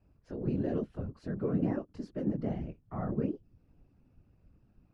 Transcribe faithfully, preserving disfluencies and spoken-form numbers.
So we little folks are going out to spend the day, are we?